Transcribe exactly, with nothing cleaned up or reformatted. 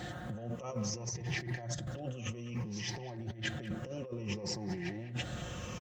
voltados a certificar se todos os veículos estão ali respeitando a legislação vigente.